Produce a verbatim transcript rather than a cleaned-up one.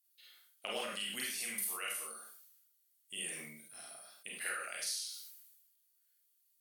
I want to be with him forever in uh, in paradise.